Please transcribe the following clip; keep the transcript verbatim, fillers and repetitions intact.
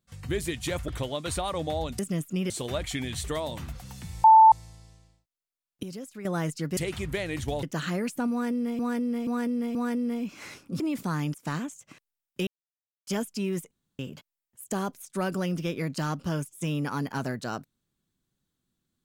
Visit Jeff Columbus Auto Mall and business needed. Selection is strong. You just realized you're take advantage while to hire someone. One, one, one. Can you find fast? Just use Indeed. Stop struggling to get your job post seen on other jobs.